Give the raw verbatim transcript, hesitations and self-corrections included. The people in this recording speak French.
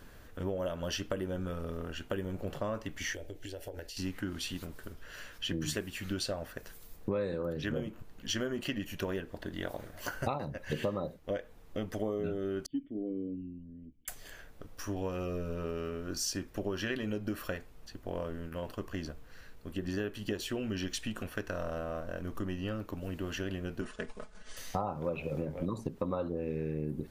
Mais bon voilà, moi j'ai pas les mêmes euh, j'ai pas les mêmes contraintes, et puis je suis un peu plus informatisé qu'eux aussi, donc euh, j'ai mmh. plus l'habitude de ça en fait. Ouais ouais. J'ai ouais. même j'ai même écrit des tutoriels pour te dire. Ah, c'est pas mal. Ouais. Pour euh, mmh. pour pour euh, c'est pour gérer les notes de frais, c'est pour une entreprise. Donc il y a des applications, mais j'explique en fait à, à nos comédiens comment ils doivent gérer les notes de frais, quoi. Ah ouais, je vois bien. Ouais. Non, c'est pas mal euh, de